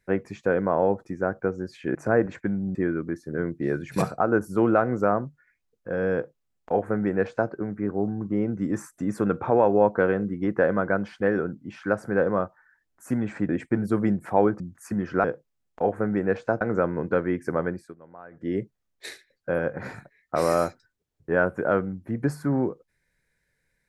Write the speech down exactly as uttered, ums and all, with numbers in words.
regt sich da immer auf, die sagt, das ist Zeit. Ich bin hier so ein bisschen irgendwie. Also ich mache alles so langsam, äh, auch wenn wir in der Stadt irgendwie rumgehen. Die ist, die ist so eine Powerwalkerin, die geht da immer ganz schnell und ich lasse mir da immer ziemlich viel. Ich bin so wie ein Faultier, ziemlich lange. Auch wenn wir in der Stadt langsam unterwegs sind, immer wenn ich so normal gehe. Äh, aber ja, ähm, wie bist du